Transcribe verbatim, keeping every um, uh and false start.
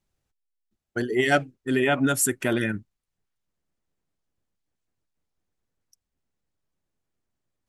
والاياب الاياب نفس الكلام.